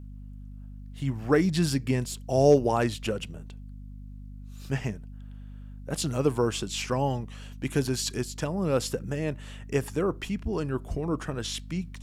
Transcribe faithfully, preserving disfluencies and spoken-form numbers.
He rages against all wise judgment. Man, that's another verse that's strong, because it's it's telling us that, man, if there are people in your corner trying to speak